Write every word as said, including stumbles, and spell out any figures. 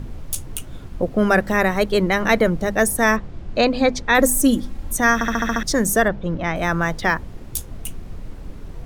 Hukumar Kare Haƙƙin ɗan Adam ta ƙasa N H R C ta cin zarafin 'ya'ya mata.